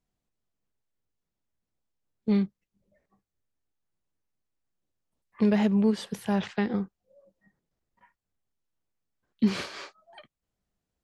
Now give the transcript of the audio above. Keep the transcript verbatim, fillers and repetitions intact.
مم. ما بحبوش بس عارفاه اه.